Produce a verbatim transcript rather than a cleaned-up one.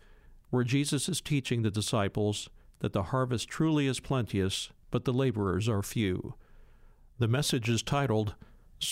where Jesus is teaching the disciples that the harvest truly is plenteous, but the laborers are few. The message is titled,